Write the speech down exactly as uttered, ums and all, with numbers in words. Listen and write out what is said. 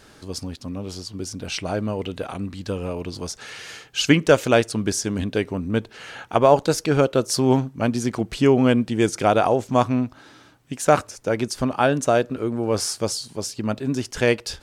sowas in Richtung, ne? Das ist so ein bisschen der Schleimer oder der Anbieterer oder sowas. Schwingt da vielleicht so ein bisschen im Hintergrund mit. Aber auch das gehört dazu. Ich meine, diese Gruppierungen, die wir jetzt gerade aufmachen, wie gesagt, da gibt es von allen Seiten irgendwo was, was, was jemand in sich trägt.